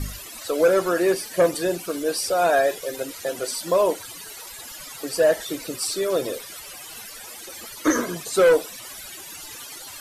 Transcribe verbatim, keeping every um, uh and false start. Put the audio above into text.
So whatever it is comes in from this side, and the, and the smoke is actually concealing it. So